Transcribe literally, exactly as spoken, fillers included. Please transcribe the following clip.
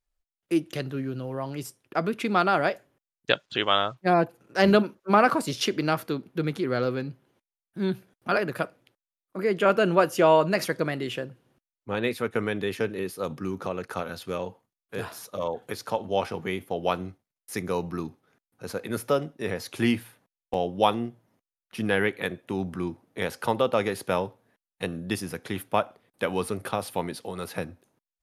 it can do you no wrong. It's I believe three mana, right? Yep, three mana. Yeah, and the mana cost is cheap enough to, to make it relevant. Mm, I like the card. Okay, Jonathan, what's your next recommendation? My next recommendation is a blue color card as well. It's uh, it's called Wash Away for one single blue. As an instant, it has Cleave for one generic and two blue. It has counter target spell, and this is a Cleave part that wasn't cast from its owner's hand.